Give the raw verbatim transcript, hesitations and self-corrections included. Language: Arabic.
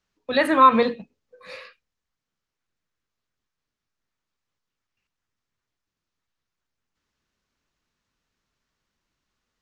ولازم اعملها.